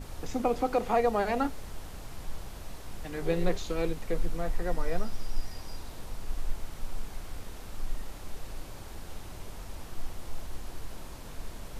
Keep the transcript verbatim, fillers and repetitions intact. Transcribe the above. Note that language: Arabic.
بس انت بتفكر في حاجه معينه؟ يعني بما انك السؤال، انت كان في دماغك حاجه معينه؟